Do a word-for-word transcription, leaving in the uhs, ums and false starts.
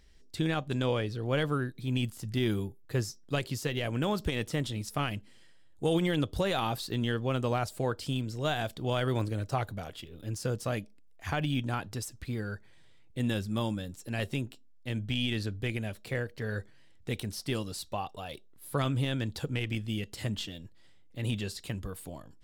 tune out the noise or whatever he needs to do. Because like you said, yeah, when no one's paying attention, he's fine. Well, when you're in the playoffs and you're one of the last four teams left, well, everyone's going to talk about you. And so it's like, how do you not disappear in those moments? And I think Embiid is a big enough character that can steal the spotlight from him and t- maybe the attention, and he just can perform.